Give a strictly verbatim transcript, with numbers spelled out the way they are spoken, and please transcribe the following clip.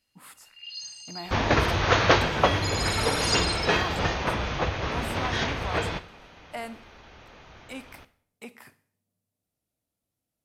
hoeft in mijn hoofd. En ik, ik